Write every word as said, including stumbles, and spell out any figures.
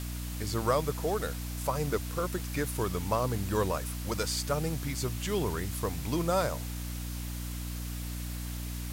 is around the corner. Find the perfect gift for the mom in your life with a stunning piece of jewelry from Blue Nile.